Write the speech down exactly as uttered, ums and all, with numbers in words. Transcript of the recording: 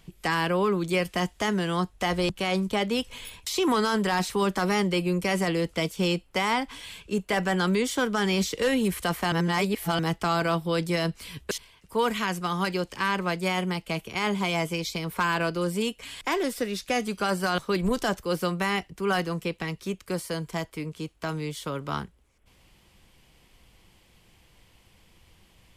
táról, úgy értettem, ön ott tevékenykedik. Simon András volt a vendégünk ezelőtt egy héttel itt ebben a műsorban, és ő hívta fel egy filmet arra, hogy kórházban hagyott árva gyermekek elhelyezésén fáradozik. Először is kezdjük azzal, hogy mutatkozzon be, tulajdonképpen kit köszönhetünk itt a műsorban.